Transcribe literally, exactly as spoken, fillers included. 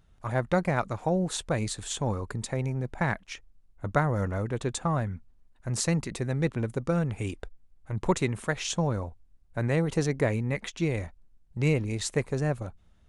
I have dug out the whole space of soil containing the patch, a barrow load at a time, and sent it to the middle of the burn heap, and put in fresh soil, and there it is again next year, nearly as thick as ever.